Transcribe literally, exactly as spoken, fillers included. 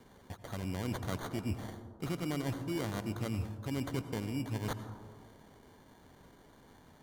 Auch keine neuen Verkaufsstätten. Das hätte man auch früher haben können, kommentiert Berlin-Korrespondent.